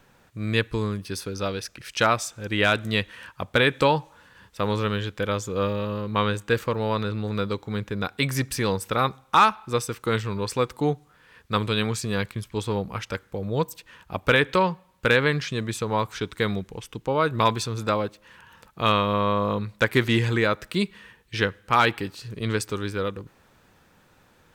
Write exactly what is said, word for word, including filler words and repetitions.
neplníte svoje záväzky včas, riadne a preto samozrejme, že teraz uh, máme zdeformované zmluvné dokumenty na iks ypsilon strán a zase v konečnom dôsledku nám to nemusí nejakým spôsobom až tak pomôcť a preto prevenčne by som mal k všetkému postupovať, mal by som si dávať uh, také výhliadky, že aj keď investor vyzerá dobre.